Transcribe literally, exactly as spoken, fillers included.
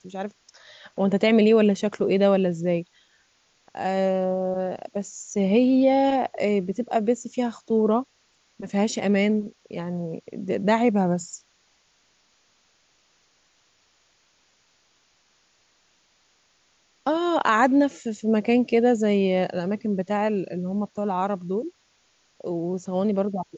مش عارف هو انت تعمل ايه، ولا شكله ايه ده، ولا ازاي. آه بس هي آه، بتبقى بس فيها خطورة، ما فيهاش امان يعني، ده ده عيبها بس. اه قعدنا في في مكان كده زي الاماكن بتاع ال- اللي هم بتوع العرب دول، وصواني برضو.